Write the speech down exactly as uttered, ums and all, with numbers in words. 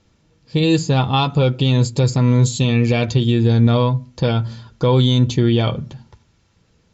He is up against something that is not going to yield.